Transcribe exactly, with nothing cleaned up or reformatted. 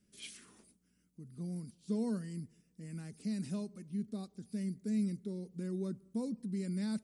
would go on soaring, and I can't help but you thought the same thing, and so there was supposed to be a natural